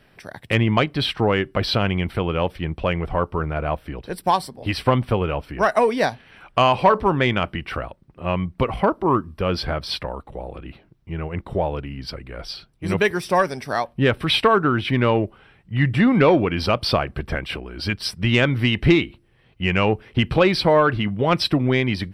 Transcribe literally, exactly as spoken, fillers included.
contract. And he might destroy it by signing in Philadelphia and playing with Harper in that outfield. It's possible. He's from Philadelphia. Right. Oh, yeah. Uh, Harper may not be Trout, um, but Harper does have star quality, you know, and qualities, I guess. He's you know, a bigger star than Trout. Yeah, for starters, you know, you do know what his upside potential is. It's the M V P. You know, he plays hard. He wants to win. He's a